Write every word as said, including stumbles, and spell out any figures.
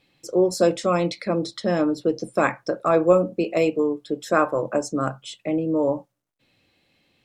Also trying to come to terms with the fact that I won't be able to travel as much anymore.